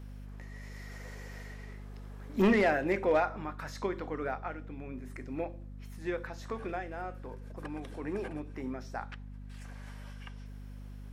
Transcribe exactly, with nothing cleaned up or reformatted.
犬や猫は、まあ、賢いところがあると思うんですけども、羊は賢くないなと子供心に思っていました。